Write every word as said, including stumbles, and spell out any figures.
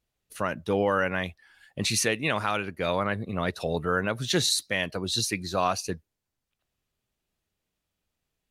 front door. And I, and she said, you know, how did it go? And I, you know, I told her, and I was just spent. I was just exhausted.